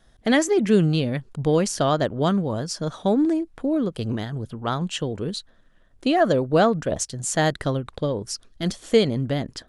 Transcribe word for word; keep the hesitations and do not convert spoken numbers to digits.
And as they drew near, the boy saw that one was a homely, poor-looking man with round shoulders, the other well-dressed in sad-colored clothes, and thin and bent,